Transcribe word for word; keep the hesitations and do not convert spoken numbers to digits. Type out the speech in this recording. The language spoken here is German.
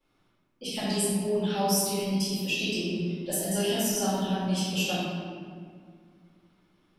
Ich kann diesen Hohen Haus definitiv bestätigen, dass ein solcher Zusammenhang nicht bestand.